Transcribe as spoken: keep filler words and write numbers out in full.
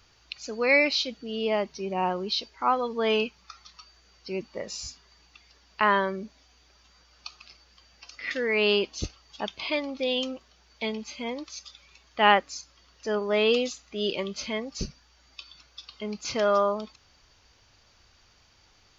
So where should we uh, do that? We should probably do this. Um, create a pending intent that delays the intent until